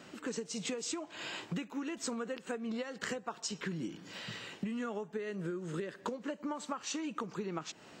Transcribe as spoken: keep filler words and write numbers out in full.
que cette situation découlait de son modèle familial très particulier. L'Union européenne veut ouvrir complètement ce marché, y compris les marchés